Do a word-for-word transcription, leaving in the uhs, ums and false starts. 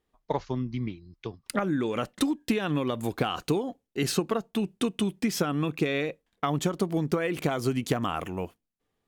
approfondimento. Allora, tutti hanno l'avvocato e soprattutto tutti sanno che a un certo punto è il caso di chiamarlo.